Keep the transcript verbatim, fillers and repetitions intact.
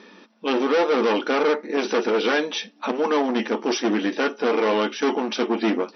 La durada del càrrec és de tres anys amb una única possibilitat de reelecció consecutiva.